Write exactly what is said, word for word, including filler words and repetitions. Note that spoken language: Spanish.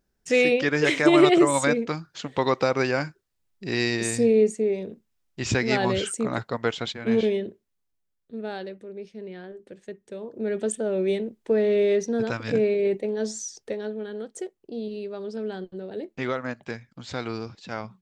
Si Sí, quieres, ya quedamos en otro sí, momento. Es un poco tarde ya. Y, sí, sí. y Vale, seguimos sí, con p- las muy conversaciones. bien. Vale, por mí genial, perfecto. Me lo he pasado bien. Pues Yo nada, también. que tengas, tengas buena noche y vamos hablando, ¿vale? Igualmente, un saludo. Chao.